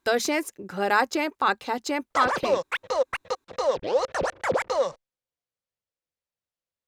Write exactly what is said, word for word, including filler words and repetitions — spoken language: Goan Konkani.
तशेंच घराचें पाख्याचें पाखें